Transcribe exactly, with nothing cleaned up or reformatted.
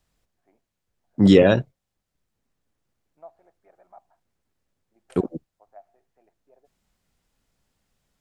¿sí? O sea, Ya. no se les pierde el mapa, literal. O sea, se, se les pierde